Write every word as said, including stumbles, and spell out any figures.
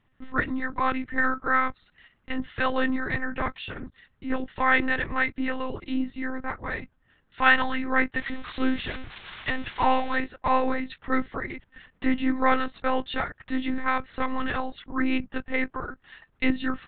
written your body paragraphs and fill in your introduction. You'll find that it might be a little easier that way. Finally, write the conclusion. And always, always proofread. Did you run a spell check? Did you have someone else read the paper? Is your